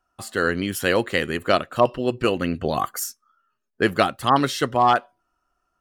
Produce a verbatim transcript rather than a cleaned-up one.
roster and you say, okay, they've got a couple of building blocks. They've got Thomas Chabot,